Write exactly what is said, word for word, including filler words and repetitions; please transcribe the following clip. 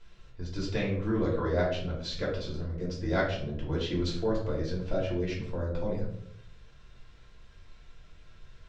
His disdain grew like a reaction of his skepticism against the action into which he was forced by his infatuation for Antonia.